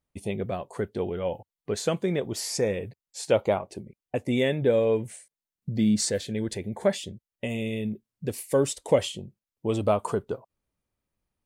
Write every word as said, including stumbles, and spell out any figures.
anything about crypto at all. But something that was said stuck out to me. At the end of the session, they were taking questions. And the first question was about crypto.